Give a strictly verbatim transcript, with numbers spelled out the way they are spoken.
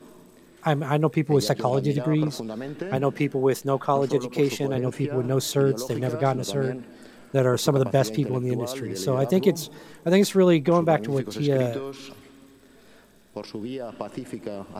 I'm, I know people with psychology degrees. I know people with no college education. I know people with no certs. They've never gotten a cert that are some of the best people in the industry. So I think it's, I think it's really going back to what Tia